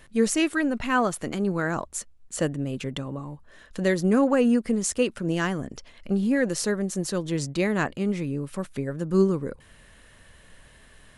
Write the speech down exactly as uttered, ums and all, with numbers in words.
"You're safer in the palace than anywhere else," said the major domo, "for there's no way you can escape from the island, and here the servants and soldiers dare not injure you for fear of the Boolooroo."